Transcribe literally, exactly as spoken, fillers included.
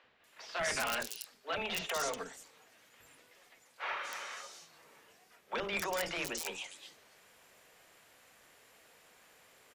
Sorry about this. Let me just start over. Will you go on a date with me?